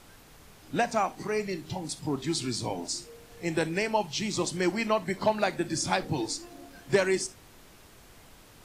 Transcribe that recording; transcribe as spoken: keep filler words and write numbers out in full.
Let our praying in tongues produce results. In the name of Jesus, may we not become like the disciples. There is